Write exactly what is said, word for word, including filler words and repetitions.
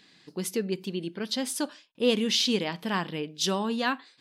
questi obiettivi di processo e riuscire a trarre gioia